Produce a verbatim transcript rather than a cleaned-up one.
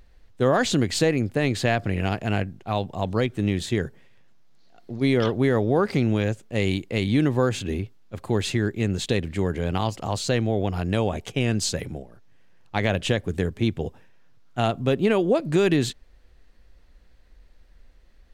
There are some exciting things happening, and, I, and I, I'll, I'll break the news here. We are we are working with a, a university, of course, here in the state of Georgia, and I'll I'll say more when I know I can say more. I got to check with their people. Uh, but, you know, what good is